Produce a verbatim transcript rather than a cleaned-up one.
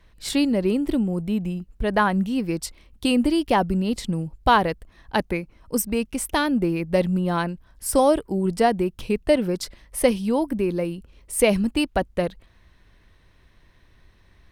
ਸ਼੍ਰੀ ਨਰਿੰਦਰ ਮੋਦੀ ਦੀ ਪ੍ਰਧਾਨਗੀ ਵਿੱਚ ਕੇਂਦਰੀ ਕੈਬਨਿਟ ਨੂੰ ਭਾਰਤ ਅਤੇ ਉਜ਼ਬੇਕਿਸਤਾਨ ਦੇ ਦਰਮਿਆਨ ਸੌਰ ਊਰਜਾ ਦੇ ਖੇਤਰ ਵਿੱਚ ਸਹਿਯੋਗ ਦੇ ਲਈ ਸਹਿਮਤੀ ਪੱਤਰ